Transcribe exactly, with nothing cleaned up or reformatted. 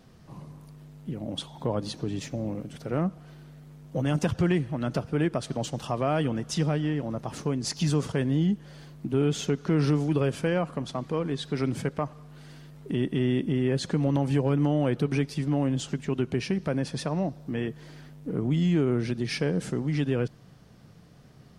Et on sera encore à disposition euh, tout à l'heure. On est interpellé, on est interpellé parce que dans son travail, on est tiraillé, on a parfois une schizophrénie de ce que je voudrais faire comme Saint Paul et ce que je ne fais pas. Et, et, et est-ce que mon environnement est objectivement une structure de péché ? Pas nécessairement, mais euh, oui, euh, j'ai des chefs, oui, j'ai des